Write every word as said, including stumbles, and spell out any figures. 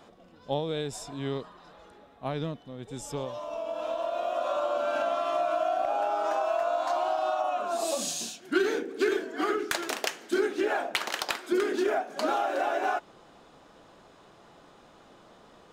always you, I don't know, it is so. Türkiye! Türkiye!